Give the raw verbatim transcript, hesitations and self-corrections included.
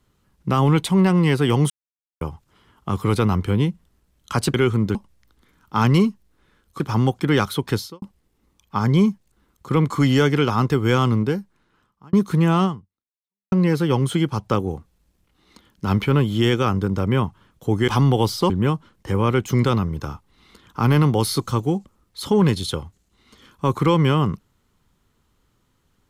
나 오늘 청량리에서 영수 아 그러자 남편이 같이 배를 흔들 아니 그 밥 먹기로 약속했어? 아니 그럼 그 이야기를 나한테 왜 하는데? 아니 그냥 청량리에서 영숙이 봤다고. 남편은 이해가 안 된다며 고개 밥 먹었어? 들며 대화를 중단합니다. 아내는 머쓱하고 서운해지죠. 아 그러면